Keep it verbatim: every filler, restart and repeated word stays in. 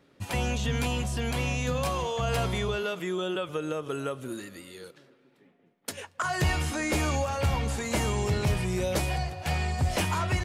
Things you mean to me, oh, I love you, I love you, I love, I love, I love Olivia. I live for you, I long for you, Olivia.